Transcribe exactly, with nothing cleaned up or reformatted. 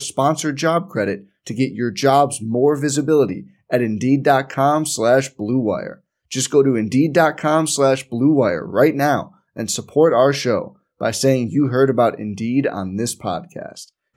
sponsored job credit to get your jobs more visibility at Indeed.com slash Blue Wire. Just go to Indeed.com slash Blue Wire right now and support our show by saying you heard about Indeed on this podcast.